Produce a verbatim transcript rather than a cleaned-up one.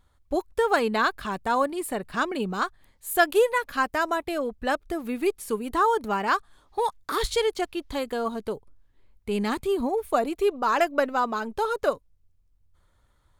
પુખ્ત વયના ખાતાઓની સરખામણીમાં સગીરના ખાતા માટે ઉપલબ્ધ વિવિધ સુવિધાઓ દ્વારા હું આશ્ચર્યચકિત થઈ ગયો હતો. તેનાથી હું ફરીથી બાળક બનવા માંગતો હતો.